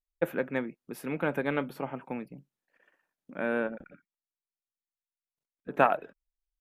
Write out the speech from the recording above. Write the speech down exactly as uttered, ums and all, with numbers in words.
في الأجنبي، بس اللي ممكن أتجنب بصراحة الكوميدي يعني. آه، بتاع